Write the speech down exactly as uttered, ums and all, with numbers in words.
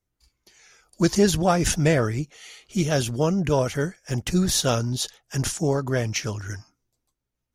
With his wife Mary, he has one daughter and two sons and four grandchildren.